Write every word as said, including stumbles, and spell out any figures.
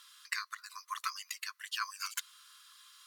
dei comportamenti che applichiamo in altri